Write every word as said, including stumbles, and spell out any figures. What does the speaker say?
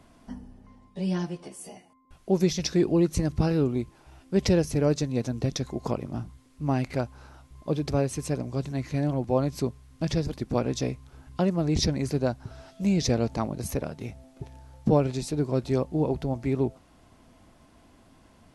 Prijavite se. U Višnjičkoj ulici na Paliluli večeras je rođen jedan dečak u kolima. Majka od dvadeset sedam godina je krenula u bolnicu na četvrti porođaj, ali mališan izgleda nije želeo tamo da se rodi. Porođaj se dogodio u automobilu